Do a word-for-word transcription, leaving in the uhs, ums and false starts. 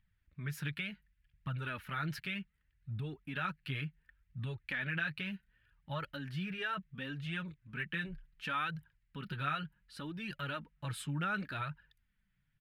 मिस्र के, पंद्रह फ्रांस के, दो इराक के, दो कनाडा के और अल्जीरिया, बेल्जियम, ब्रिटेन, चाद, पुर्तगाल, सऊदी अरब और सूडान का